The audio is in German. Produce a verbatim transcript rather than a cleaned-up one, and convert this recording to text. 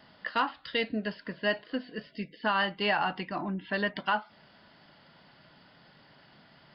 Inkrafttreten des Gesetzes ist die Zahl derartiger Unfälle drastisch